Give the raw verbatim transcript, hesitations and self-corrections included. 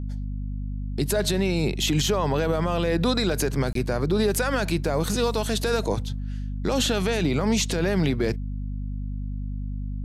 מצד שני, שלשום הרב אמר לדודי לצאת מהכיתה, ודודי יצא מהכיתה, הוא החזיר אותו אחרי שתי דקות. לא שווה לי, לא משתלם לי בית.